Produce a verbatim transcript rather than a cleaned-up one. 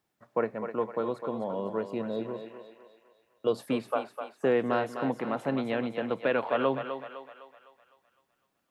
Por ejemplo, juegos como Resident Evil, los FIFA, se ve más como que más aniñado Nintendo, pero Hollow